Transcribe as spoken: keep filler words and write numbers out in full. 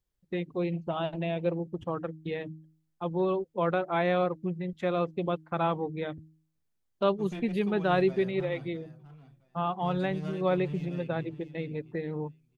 जैसे कोई इंसान है, अगर वो कुछ ऑर्डर किया है, अब वो ऑर्डर आया और कुछ दिन चला, उसके बाद खराब हो गया, तब तो फिर उसकी किसको जिम्मेदारी पे बोलेगा, नहीं हाँ रहेगी। है है ना। हाँ, ऑनलाइन ऑनलाइन जिम्मेदारी पे वाले की नहीं रहेगी। जिम्मेदारी पे नहीं लेते हैं वो।